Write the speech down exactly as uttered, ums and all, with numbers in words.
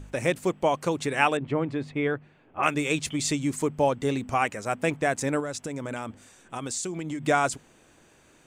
The head football coach at Allen joins us here on the H B C U Football Daily Podcast. I think that's interesting. I mean, I'm I'm assuming you guys